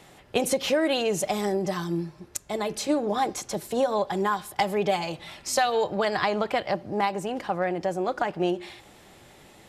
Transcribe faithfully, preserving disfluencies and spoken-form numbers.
insecurities, and um, and I too want to feel enough every day. So when I look at a magazine cover and it doesn't look like me,